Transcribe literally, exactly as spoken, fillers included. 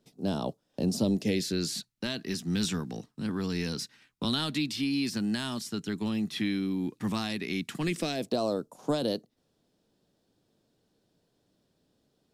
now. In some cases, that is miserable. That really is. Well, now D T E has announced that they're going to provide a twenty-five dollars credit